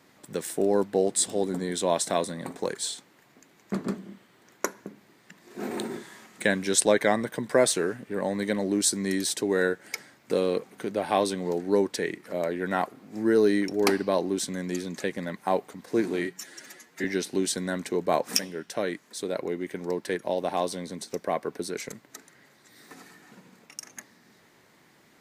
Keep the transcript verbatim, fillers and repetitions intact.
the four bolts holding the exhaust housing in place. Again, just like on the compressor, you're only going to loosen these to where the the housing will rotate. Uh, you're not really worried about loosening these and taking them out completely. You're just loosening them to about finger tight, so that way we can rotate all the housings into the proper position.